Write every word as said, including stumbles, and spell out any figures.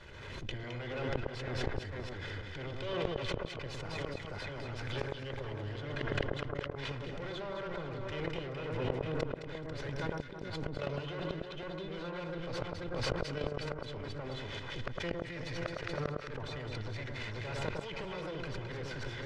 que había una gran presencia, pero todos los personas que estacionan, estacionan, se les tiene con ellos, eso es lo que nos pasa. Y por eso ahora cuando tienen que llevar el volumen, pues ahí están, la mayor Jordi no es hablar del pasado, del pasado de esta persona, estamos, ¿qué? El sesenta por ciento, es decir, gasta mucho más de lo que se cree.